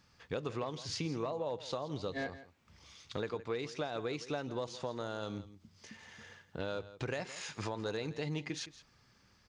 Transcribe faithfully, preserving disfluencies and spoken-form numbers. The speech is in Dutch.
ja, de Vlaamse scene wel wat op samen zat. Ja. Like op Wasteland, Wasteland was van um, uh, Pref, van de Rijntechniekers.